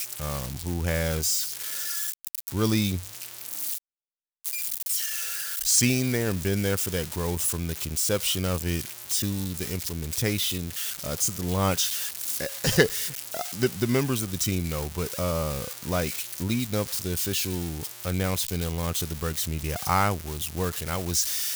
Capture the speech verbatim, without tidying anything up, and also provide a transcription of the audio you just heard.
um, who has really seen there and been there for that growth from the conception of it to the implementation, uh, to the launch. the, the members of the team know, but uh, like leading up to the official announcement and launch of the Breaks Media, I was working. I was